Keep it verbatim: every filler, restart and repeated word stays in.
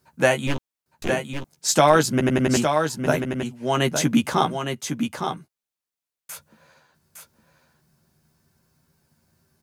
that you that you stars stars like wanted to become wanted to become.